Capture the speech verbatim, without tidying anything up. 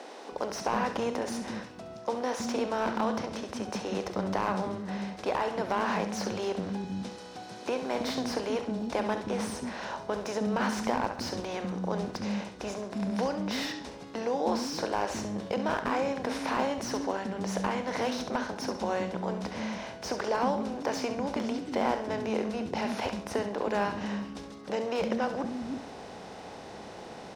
Und zwar geht es um das Thema Authentizität und darum, die eigene Wahrheit zu leben. Den Menschen zu leben, der man ist, und diese Maske abzunehmen und diesen Wunsch loszulassen, immer allen gefallen zu wollen und es allen recht machen zu wollen und zu glauben, dass wir nur geliebt werden, wenn wir irgendwie perfekt sind oder wenn wir immer gut